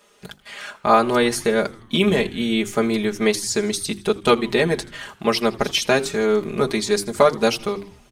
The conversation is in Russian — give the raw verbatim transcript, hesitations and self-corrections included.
А, ну а если имя и фамилию вместе совместить, то Тоби Дэмит можно прочитать, э, ну это известный факт, да, что